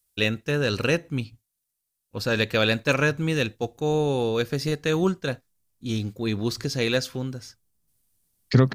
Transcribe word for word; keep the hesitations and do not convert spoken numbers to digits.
equivalente del Redmi. O sea, el equivalente Redmi del Poco F siete Ultra. Y, y busques ahí las fundas. Creo